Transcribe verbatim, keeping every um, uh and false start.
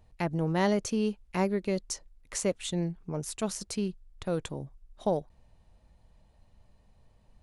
abnormality, aggregate, exception, monstrosity, total, whole.